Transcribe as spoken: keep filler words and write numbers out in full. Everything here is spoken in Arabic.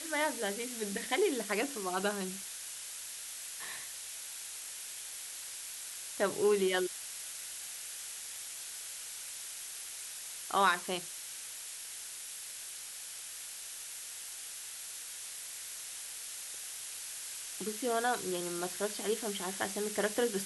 ما يا عبد العزيز بتدخلي الحاجات في بعضها انت. طب قولي يلا. اه عارفاه. بصي، هو انا يعني ما اتفرجتش عليه فمش عارفه اسامي الكاركترز، بس